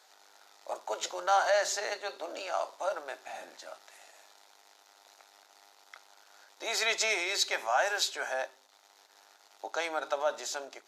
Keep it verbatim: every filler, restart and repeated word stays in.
और कुछ गुनाह ऐसे जो दुनिया भर में फैल जाते हैं। तीसरी चीज के वायरस जो है वो कई मरतबा जिस्म के